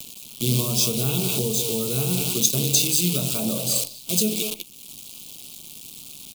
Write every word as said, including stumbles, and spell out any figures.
بیمار شدن، قرص خوردن، کشتن چیزی و خلاص. عجب